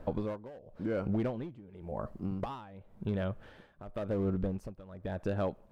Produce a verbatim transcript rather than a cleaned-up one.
What was our goal? Yeah. We don't need you anymore. Mm. Bye. You know, I thought there would have been something like that to help